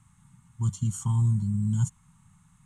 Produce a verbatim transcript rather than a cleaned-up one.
but he found nothing.